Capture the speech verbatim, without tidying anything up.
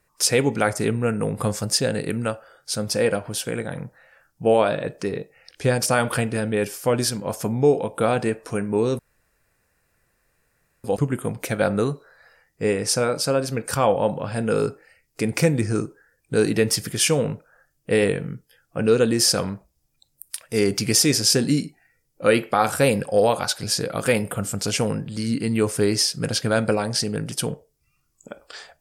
tabubelagte emner, nogle konfronterende emner, som teater hos Svalegangen, hvor at øh, Per han snakker omkring det her med, at for ligesom at formå at gøre det på en måde, hvor publikum kan være med, øh, så, så er der ligesom et krav om at have noget genkendelighed, noget identifikation, øh, og noget, der ligesom øh, de kan se sig selv i, og ikke bare ren overraskelse og ren konfrontation lige in your face, men der skal være en balance imellem de to. Ja.